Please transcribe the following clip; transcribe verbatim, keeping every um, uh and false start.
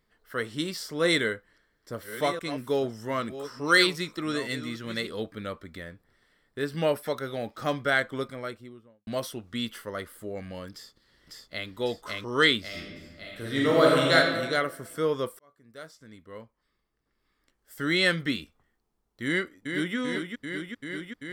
for Heath Slater to fucking go run crazy through the indies when they open up again. This motherfucker gonna come back looking like he was on Muscle Beach for like four months and go crazy. Because you know what? He got he got to fulfill the fucking destiny, bro. three M B. Do you do you do you do you do you